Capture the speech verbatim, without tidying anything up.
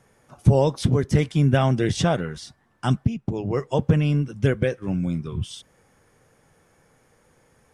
Folks were taking down their shutters, and people were opening their bedroom windows.